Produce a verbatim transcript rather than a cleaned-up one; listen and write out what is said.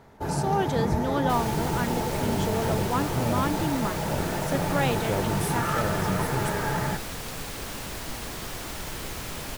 Soldiers no longer under the control of one commanding mind, separated in separate